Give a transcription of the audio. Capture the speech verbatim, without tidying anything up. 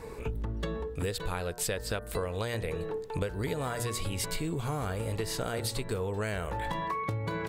This pilot sets up for a landing, but realizes he's too high and decides to go around.